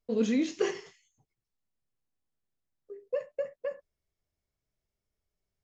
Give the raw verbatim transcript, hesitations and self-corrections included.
Logista.